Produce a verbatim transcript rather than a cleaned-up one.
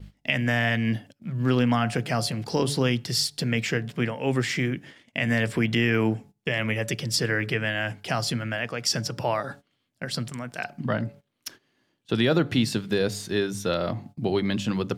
and then really monitor calcium closely to to make sure we don't overshoot. And then if we do, then we'd have to consider giving a calcium mimetic like Sensipar or something like that. Right. So the other piece of this is uh, what we mentioned with the